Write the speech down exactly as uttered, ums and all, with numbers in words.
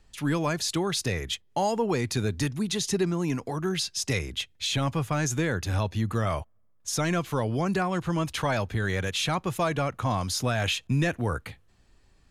real-life store stage, all the way to the did we just hit a million orders stage. Shopify's there to help you grow. Sign up for a one dollar per month trial period at shopify.com slash network.